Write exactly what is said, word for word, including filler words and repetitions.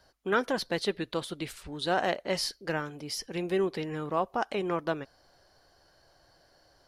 Un'altra specie piuttosto diffusa è S. grandis, rinvenuta in Europa e in Nord America.